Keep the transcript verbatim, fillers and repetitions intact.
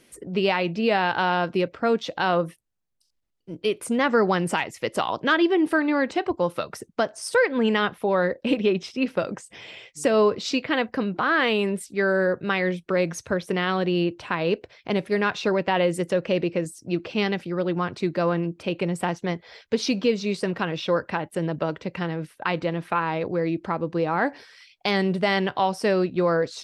the idea of the approach of it's never one size fits all, not even for neurotypical folks, but certainly not for A D H D folks. So she kind of combines your Myers-Briggs personality type. And if you're not sure what that is, it's okay, because you can, if you really want to, go and take an assessment, but she gives you some kind of shortcuts in the book to kind of identify where you probably are. And then also your